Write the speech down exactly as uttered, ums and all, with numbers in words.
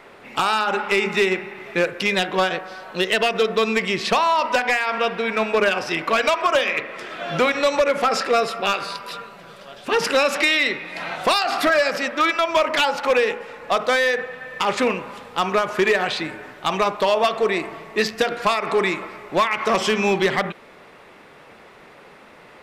আর এই যে কি না কয় ইবাদত বন্দেগী সব জায়গায় আমরা দুই নম্বরে আছি। কয় নম্বরে? দুই নম্বরে first class first first class কি ফার্স্ট হয়ে আছি দুই নম্বর কাজ করে। অতএব আসুন আমরা ফিরে আসি, আমরা তওবা করি, ইস্তিগফার করি। ওয়াতাসিমু বিহাব